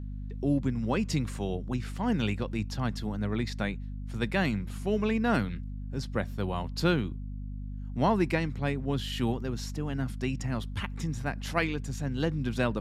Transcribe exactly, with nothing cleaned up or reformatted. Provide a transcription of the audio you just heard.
All been waiting for, we finally got the title and the release date for the game formerly known as Breath of the Wild two. While the gameplay was short, there was still enough details packed into that trailer to send Legend of Zelda